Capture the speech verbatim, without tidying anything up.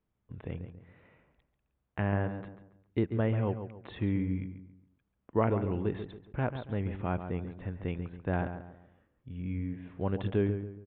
thing. And it may help to write a little list, perhaps maybe five things, ten things that you've wanted to do